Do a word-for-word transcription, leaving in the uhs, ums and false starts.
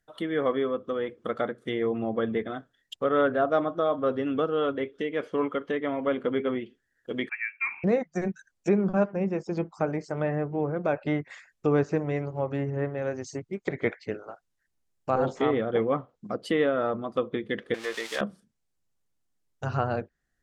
आपकी भी हॉबी मतलब एक प्रकार की वो मोबाइल देखना, पर ज्यादा मतलब आप दिन भर देखते हैं क्या, स्क्रॉल करते हैं क्या मोबाइल, कभी कभी कभी नहीं, दिन दिन भर नहीं, जैसे जो खाली समय है वो है, बाकी तो वैसे मेन हॉबी है मेरा जैसे कि क्रिकेट खेलना बाहर ओके, शाम अरे को। वाह, अच्छे अ, मतलब क्रिकेट खेल लेते हैं क्या आप? हाँ,